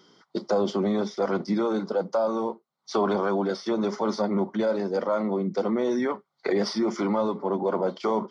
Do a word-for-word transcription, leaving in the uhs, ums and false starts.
Estados Unidos se retiró del Tratado sobre Regulación de Fuerzas Nucleares de Rango Intermedio, que había sido firmado por Gorbachov